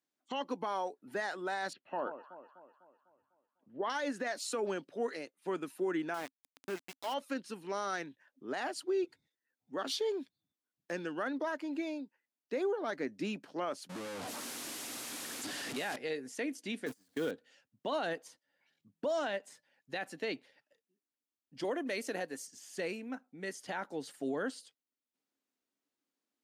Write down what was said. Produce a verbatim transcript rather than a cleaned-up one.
talk about that last part. Why is that so important for the 49ers? Because the offensive line last week, rushing and the run blocking game, they were like a D plus, bro. Yeah, it, Saints defense is good, but but that's the thing. Jordan Mason had the same missed tackles forced